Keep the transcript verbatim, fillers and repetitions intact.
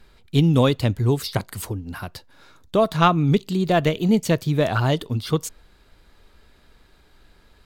in Neu-Tempelhof stattgefunden hat. Dort haben Mitglieder der Initiative Erhalt und Schutz